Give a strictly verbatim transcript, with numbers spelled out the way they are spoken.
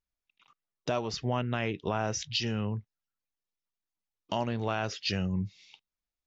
That was one night last June. Only last June.